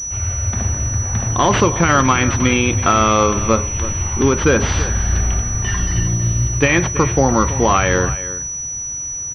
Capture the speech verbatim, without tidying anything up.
Also kind of reminds me of... Ooh, what's this? Dance Performer Flyer.